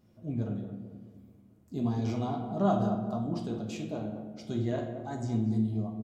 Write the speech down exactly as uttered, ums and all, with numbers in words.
умерли. И моя жена рада тому, что я так считаю, что я один для нее.